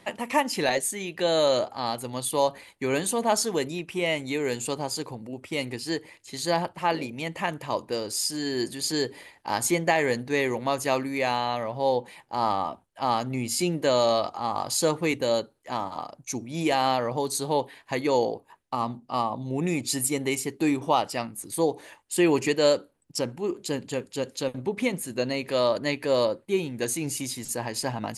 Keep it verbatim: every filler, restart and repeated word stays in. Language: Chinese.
它它看起来是一个啊、怎么说？有人说它是文艺片，也有人说它是恐怖片。可是其实它它里面探讨的是，就是啊、现代人对容貌焦虑啊，然后啊啊、女性的啊、社会的啊、主义啊，然后之后还有啊啊、母女之间的一些对话这样子。所以所以我觉得。整部整整整整部片子的那个那个电影的信息，其实还是还蛮